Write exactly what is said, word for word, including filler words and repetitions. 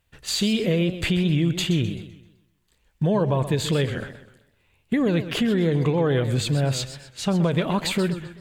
C A P U T. More about this later. Here are the Kyrie and Gloria of this Mass, sung by the Oxford